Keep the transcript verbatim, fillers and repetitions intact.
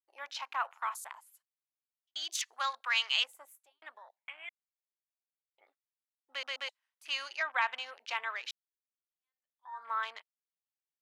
your checkout process. Each will bring a sustainable and to your revenue generation online